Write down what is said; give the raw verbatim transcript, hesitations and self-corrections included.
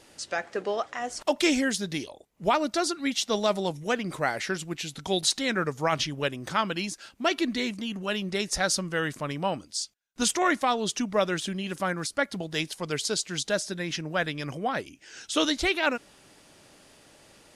respectable as... Okay, here's the deal. While it doesn't reach the level of Wedding Crashers, which is the gold standard of raunchy wedding comedies, Mike and Dave Need Wedding Dates has some very funny moments. The story follows two brothers who need to find respectable dates for their sister's destination wedding in Hawaii. So they take out a...